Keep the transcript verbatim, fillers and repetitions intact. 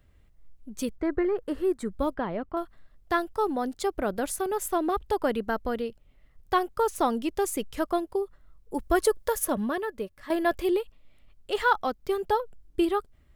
ଯେତେବେଳେ ଏହି ଯୁବ ଗାୟକ ତାଙ୍କ ମଞ୍ଚ ପ୍ରଦର୍ଶନ ସମାପ୍ତ କରିବା ପରେ ତାଙ୍କ ସଙ୍ଗୀତ ଶିକ୍ଷକଙ୍କୁ ଉପଯୁକ୍ତ ସମ୍ମାନ ଦେଖାଇନଥିଲେ, ଏହା ଅତ୍ୟନ୍ତ ବିରକ୍